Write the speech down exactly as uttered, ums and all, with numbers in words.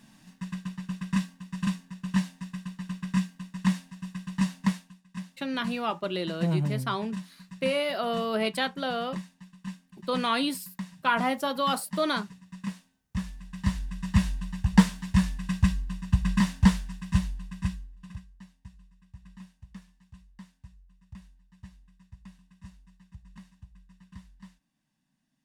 नाही वापरलेलं हं, जिथे हं. साउंड ते अ, ह्याच्यातलं तो नॉईज काढायचा जो असतो ना